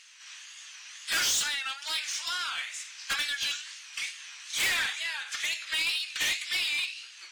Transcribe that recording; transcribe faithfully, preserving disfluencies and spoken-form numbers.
You're saying I'm like flies. I mean, they're just, yeah, yeah, pick me, pick me.